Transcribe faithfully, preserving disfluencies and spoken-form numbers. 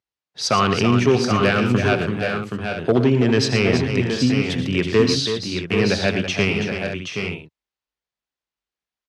saw an angel come down from heaven, holding in his hand the key to the abyss and a heavy chain.